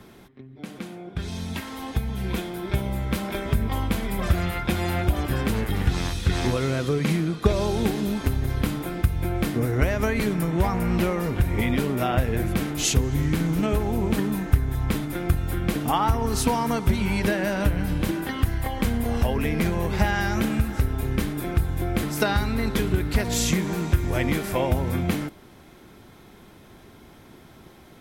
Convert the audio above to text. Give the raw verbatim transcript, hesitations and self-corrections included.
Wherever you go, wherever you may wander in your life, so you know I always wanna be there, holding your hand, standing to catch you when you fall.